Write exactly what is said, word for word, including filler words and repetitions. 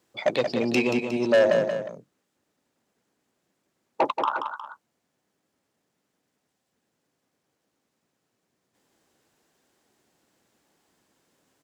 وحاجات من دي جميلة.